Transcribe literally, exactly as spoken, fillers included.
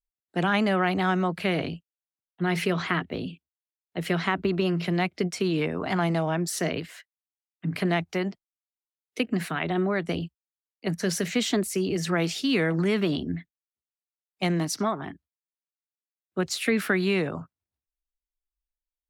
But I know right now I'm okay. And I feel happy. I feel happy being connected to you. And I know I'm safe. I'm connected, dignified, I'm worthy. And so sufficiency is right here, living in this moment. What's true for you?